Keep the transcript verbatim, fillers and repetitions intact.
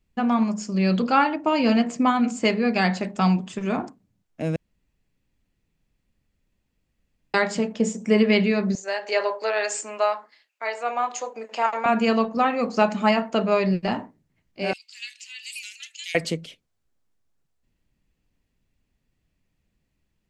anlatılıyordu galiba. Yönetmen seviyor gerçekten bu türü. Evet. Gerçek kesitleri veriyor bize. Diyaloglar arasında her zaman çok mükemmel diyaloglar yok. Zaten hayat da böyle. Ee, Evet, gerçek.